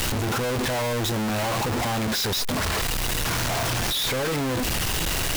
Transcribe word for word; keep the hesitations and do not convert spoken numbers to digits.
the grow towers and my aquaponic system. Starting with